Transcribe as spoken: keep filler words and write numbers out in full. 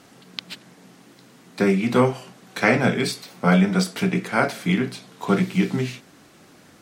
Der jedoch keiner ist, weil ihm das Prädikat fehlt, korrigiert mich